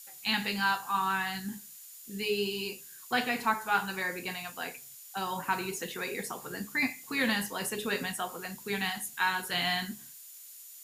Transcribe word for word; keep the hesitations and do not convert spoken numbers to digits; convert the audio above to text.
amping up on the, like I talked about in the very beginning of like, oh, how do you situate yourself within queerness? Well, I situate myself within queerness as in